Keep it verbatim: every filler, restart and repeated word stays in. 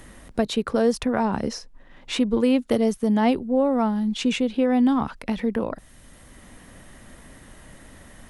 But she closed her eyes. She believed that as the night wore on, she should hear a knock at her door.